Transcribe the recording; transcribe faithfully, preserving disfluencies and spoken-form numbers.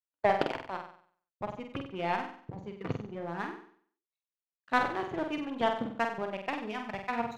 berarti apa? Positif ya, positif sembilan. Karena Sylvie menjatuhkan bonekanya, mereka harus